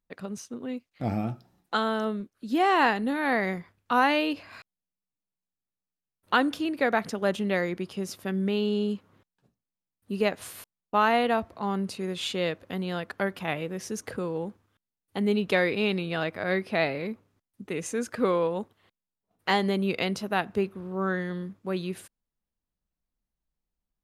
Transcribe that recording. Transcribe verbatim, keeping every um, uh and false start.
constantly. Uh-huh. Um, yeah, no. I I'm keen to go back to Legendary because for me, you get fired up onto the ship and you're like, okay, this is cool. And then you go in and you're like, okay, this is cool. And then you enter that big room where you